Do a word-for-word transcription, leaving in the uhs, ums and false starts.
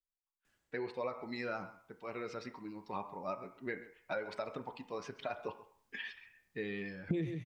¿Te gustó la comida? Te puedes regresar cinco minutos a probar, a degustarte un poquito de ese plato. Eh,